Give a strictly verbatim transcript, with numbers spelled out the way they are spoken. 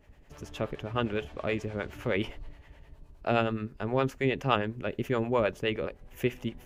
just chuck it to one hundred, but I usually have it at three. Um, and one screen at a time, like if you're on Word, say you got like fifty,